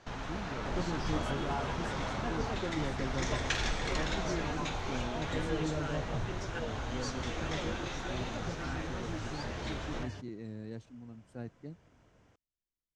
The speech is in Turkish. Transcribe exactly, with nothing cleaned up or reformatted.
Belki yaşım buna müsaitken